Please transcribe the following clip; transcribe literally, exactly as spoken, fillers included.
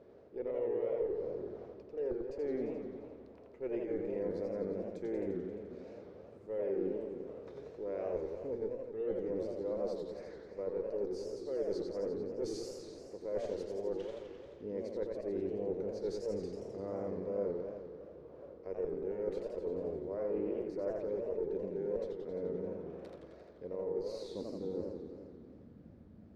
you know, uh, played two pretty good games and then two very, well, very good games to be honest, but it, it's, it's very disappointing. This professional sport, you expect to be more consistent, and uh, I didn't do it. I don't know why exactly, but I didn't do it. Um, you know, it's something to